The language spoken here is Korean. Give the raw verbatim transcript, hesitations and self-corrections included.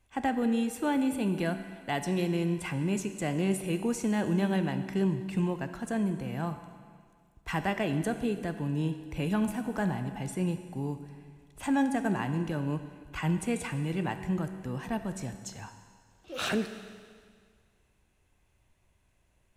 하다 보니 수완이 생겨 나중에는 장례식장을 세 곳이나 운영할 만큼 규모가 커졌는데요. 바다가 인접해 있다 보니 대형 사고가 많이 발생했고 사망자가 많은 경우 단체 장례를 맡은 것도 할아버지였죠. 한